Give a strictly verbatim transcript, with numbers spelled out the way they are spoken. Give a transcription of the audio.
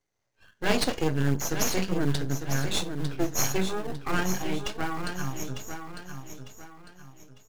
Later evidence subsequent to the parish includes several Iron Age roundhouses.